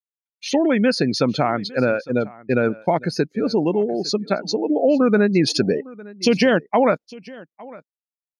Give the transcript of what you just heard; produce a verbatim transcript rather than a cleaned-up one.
sorely missing sometimes sorely missing in a sometimes in a in a caucus that feels a little sometimes a little older than it needs to be. So Jared, I want to so Jared, I want to